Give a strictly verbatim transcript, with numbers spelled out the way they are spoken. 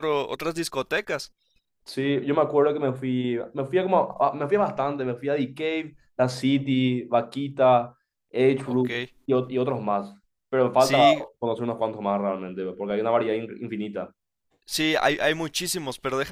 otro- otras discotecas. Sí, yo me acuerdo que me fui, me fui a como, a- me fui a bastante, me fui a The Cave, La City, Vaquita, Edge Ok. Room y, o- y otros más. Pero me falta Sí, conocer unos cuantos más realmente, porque hay una variedad in- infinita. sí, hay, hay muchísimos, pero